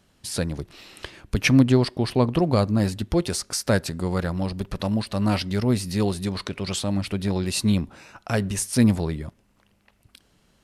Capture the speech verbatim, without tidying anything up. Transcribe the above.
оценивать. Почему девушка ушла к другу? Одна из гипотез, кстати говоря, может быть потому, что наш герой сделал с девушкой то же самое, что делали с ним, обесценивал ее.